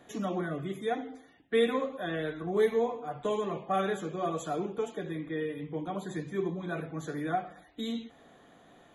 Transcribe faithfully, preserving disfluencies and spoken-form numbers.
Es una buena noticia, pero eh, ruego a todos los padres, sobre todo a los adultos, que, que impongamos el sentido común y la responsabilidad y